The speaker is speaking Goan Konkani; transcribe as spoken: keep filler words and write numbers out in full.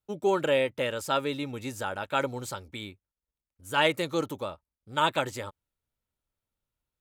तूं कोण रे टॅर्रासावेलीं म्हजीं झाडां काड म्हूण सांगपी? जाय तें कर तुका, ना काडचें हांव!